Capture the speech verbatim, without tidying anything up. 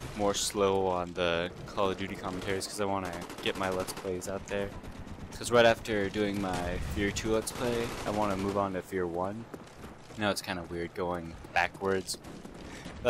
more slow on the Call of Duty commentaries because I want to get my Let's Plays out there. Because right after doing my Fear two Let's Play, I want to move on to Fear one. Now it's kind of weird going backwards.